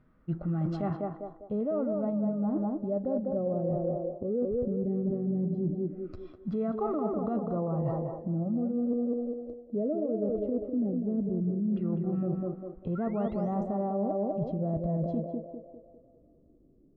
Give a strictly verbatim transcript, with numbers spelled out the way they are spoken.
ekumakya era oluvannyuma yagaggawala olw'okutundanga amagi. Gye yakoma okugaggawala n'omululu yalowooza ku ky'okufuna zzaabu omulundi ogumu era bw'atyo n'asalawo ekibaata akitta.